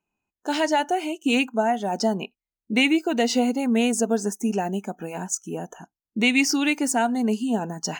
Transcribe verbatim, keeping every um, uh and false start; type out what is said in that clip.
कहा जाता है कि एक बार राजा ने देवी को दशहरे में जबरदस्ती लाने का प्रयास किया था। देवी सूर्य के सामने नहीं आना चाहती